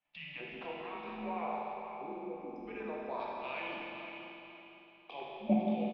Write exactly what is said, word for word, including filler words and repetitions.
จริงอย่างที่เขาอ้างว่าโอ้กูไม่ได้ลำบากไงเขาพูดของ